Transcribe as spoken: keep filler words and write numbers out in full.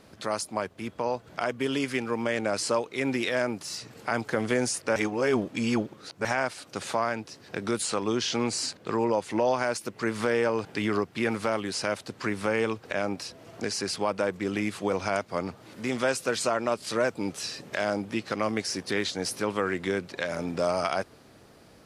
Trust my people. I believe in Romania. So in the end, I'm convinced that we have to find good solutions. The rule of law has to prevail. The European values have to prevail. And this is what I believe will happen. The investors are not threatened, and the economic situation is still very good. And uh, I